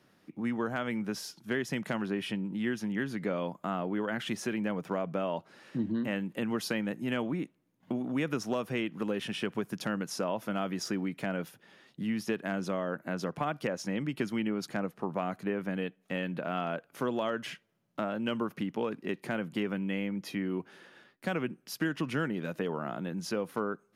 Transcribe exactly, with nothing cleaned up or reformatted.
we were having this very same conversation years and years ago. Uh, we were actually sitting down with Rob Bell, mm-hmm. and, and we're saying that, you know, we we have this love-hate relationship with the term itself, and obviously we kind of used it as our as our podcast name because we knew it was kind of provocative, and it and uh, for a large uh, number of people, it, it kind of gave a name to kind of a spiritual journey that they were on. And so for